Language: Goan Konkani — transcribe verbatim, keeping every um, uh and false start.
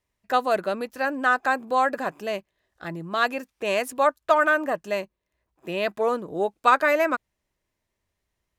एका वर्गमित्रान नाकांत बोट घातलें आनी मागीर तेंच बोट तोंडांत घातलें तें पळोवन ओंकपाक आयलें म्हाका.